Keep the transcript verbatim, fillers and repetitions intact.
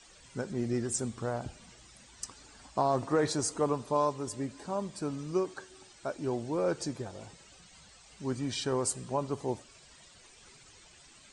Let me lead us in prayer. Our gracious God and Father, as we come to look at your word together, would you show us wonderful